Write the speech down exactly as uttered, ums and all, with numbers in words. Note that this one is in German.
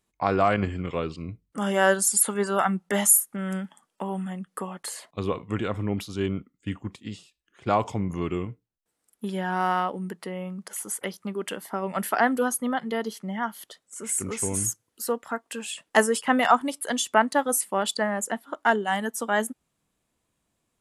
alleine hinreisen. Oh ja, das ist sowieso am besten. Oh mein Gott. Also wirklich einfach nur, um zu sehen, wie gut ich klarkommen würde. Ja, unbedingt. Das ist echt eine gute Erfahrung. Und vor allem, du hast niemanden, der dich nervt. Das ist, Stimmt das schon. ist so praktisch. Also ich kann mir auch nichts Entspannteres vorstellen, als einfach alleine zu reisen.